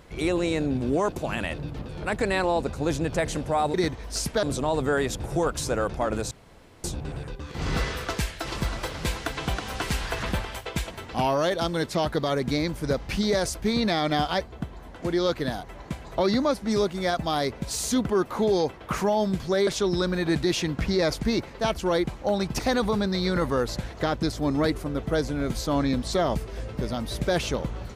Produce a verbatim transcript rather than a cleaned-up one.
alien war planet. And I couldn't handle all the collision detection problems and all the various quirks that are a part of this. All right, I'm going to talk about a game for the P S P now. Now, I, what are you looking at? Oh, you must be looking at my super cool Chrome Play Special Limited Edition P S P. That's right, only ten of them in the universe. Got this one right from the president of Sony himself, because I'm special.